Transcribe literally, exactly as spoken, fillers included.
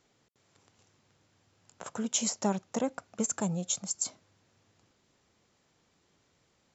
включи стартрек бесконечность